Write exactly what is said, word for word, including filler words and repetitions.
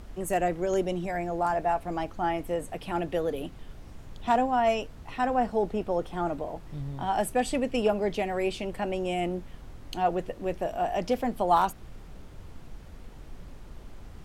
things that I've really been hearing a lot about from my clients is accountability. How do I how do I hold people accountable, mm-hmm. uh, especially with the younger generation coming in uh, with with a, a different philosophy?